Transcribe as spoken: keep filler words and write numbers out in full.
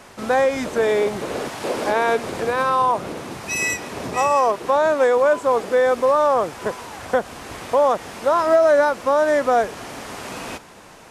Amazing. And now, oh, finally a whistle's being blown. Oh, not really that funny, but